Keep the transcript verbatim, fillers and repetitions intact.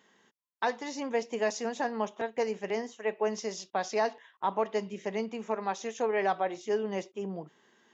Altres investigacions han mostrat que diferents freqüències espacials aporten diferent informació sobre l'aparició d'un estímul.